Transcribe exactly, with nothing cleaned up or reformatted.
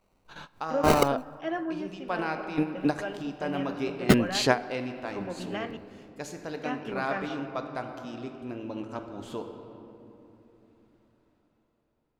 Ah, Era muy hindi pa natin estipulado, eventualmente nakikita na teníamos que mag-e-end incorporar siya anytime como soon. Milani, Kasi talagang Katy grabe Wakashi. yung pagtangkilik ng mga kapuso.